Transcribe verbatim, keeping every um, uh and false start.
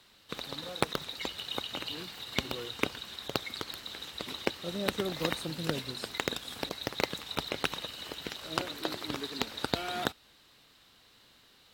I think I should have got something like this. Uh,